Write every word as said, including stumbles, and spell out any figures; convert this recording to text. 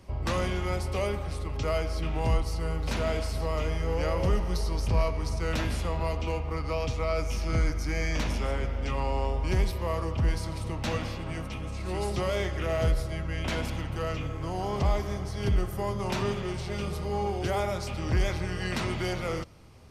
Но не настолько, чтоб дать эмоциям взять свое. Я выпустил слабость, а ведь все могло продолжаться день за днем. Есть пару песен, что больше не включу. Чувства играют с ними несколько минут. Один телефон, но выключен звук. Я расту реже, вижу дежавю.